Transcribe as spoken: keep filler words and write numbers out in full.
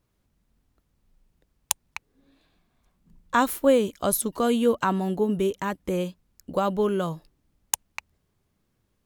Afue osuko yo amongombe ate guabolo.